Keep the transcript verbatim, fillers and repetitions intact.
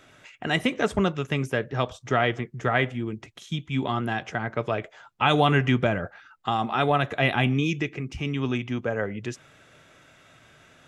And I think that's one of the things that helps drive drive you and to keep you on that track of like, I want to do better. Um, I want to, I, I need to continually do better. You just